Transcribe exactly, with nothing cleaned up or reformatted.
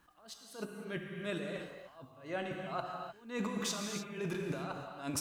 ಅಷ್ಟು ಸರ್ ಮೆಟ್ಟ ಮೇಲೆ ಆ ಪ್ರಯಾಣಿಕ ಕೊನೆಗೂ ಕ್ಷಮೆ ಕೇಳಿದ್ರಿಂದ ನಂಗೆ